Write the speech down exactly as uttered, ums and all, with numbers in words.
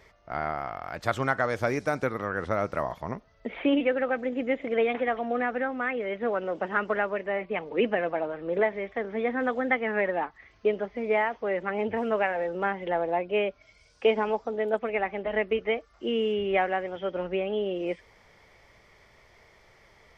a echarse una cabezadita antes de regresar al trabajo, ¿no? Sí, yo creo que al principio se creían que era como una broma y de eso cuando pasaban por la puerta decían, uy, pero para dormir la siesta, entonces ya se han dado cuenta que es verdad y entonces ya pues van entrando cada vez más y la verdad que, que estamos contentos porque la gente repite y habla de nosotros bien y es